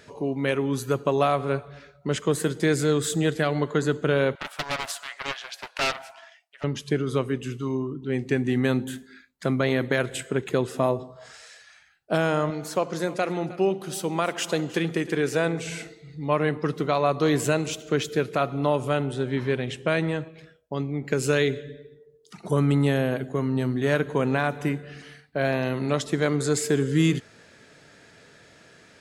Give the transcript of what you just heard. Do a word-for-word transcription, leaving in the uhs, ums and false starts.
com o mero uso da palavra, mas com certeza o Senhor tem alguma coisa para, para falar à sua igreja esta tarde e vamos ter os ouvidos do, do entendimento também abertos para que Ele fale. Um, só apresentar-me um pouco, sou Marcos, tenho trinta e três anos, moro em Portugal há dois anos, depois de ter estado nove anos a viver em Espanha, onde me casei com a minha, com a minha mulher, com a Nati. Um, nós estivemos a servir